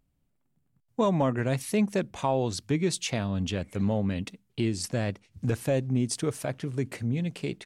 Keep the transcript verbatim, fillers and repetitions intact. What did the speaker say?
Well, Margaret, I think that Powell's biggest challenge at the moment is that the Fed needs to effectively communicate